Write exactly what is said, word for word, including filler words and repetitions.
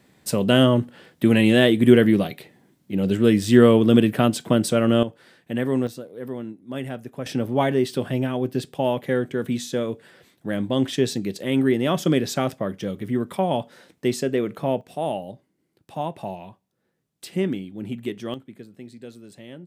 settle down, doing any of that. You could do whatever you like. You know, there's really zero limited consequence. So I don't know. And everyone was, everyone might have the question of why do they still hang out with this Paul character if he's so rambunctious and gets angry. And they also made a South Park joke. If you recall, they said they would call Paul, Paw Paw, Timmy when he'd get drunk because of things he does with his hands.